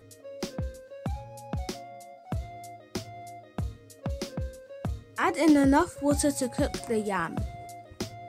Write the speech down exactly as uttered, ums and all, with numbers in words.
Add in enough water to cook the yam.